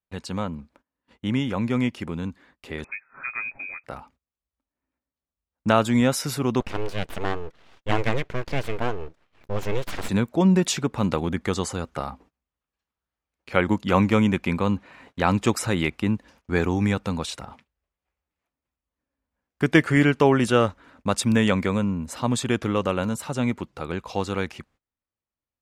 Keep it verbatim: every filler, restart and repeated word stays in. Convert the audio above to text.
했지만 이미 영경의 기분은 계속 다. 나중에야 스스로도 견지했지만 영경이 불쾌해진 건 우진이 자신을 꼰대 취급한다고 느껴져서였다. 결국 영경이 느낀 건 양쪽 사이에 낀 외로움이었던 것이다. 그때 그 일을 떠올리자 마침내 영경은 사무실에 들러달라는 사장의 부탁을 거절할 기...